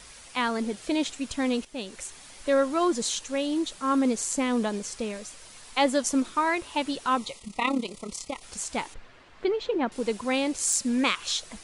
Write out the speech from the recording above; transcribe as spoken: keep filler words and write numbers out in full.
Alan had finished returning thanks, there arose a strange, ominous sound on the stairs, as of some hard, heavy object bounding from step to step, finishing up with a grand smash at